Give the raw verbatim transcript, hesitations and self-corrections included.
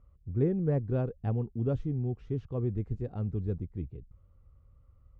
Glenn ম্যাকগ্রার এমন উদাসীন মুখ শেষ কবে দেখেছে আন্তর্জাতিক ক্রিকেট?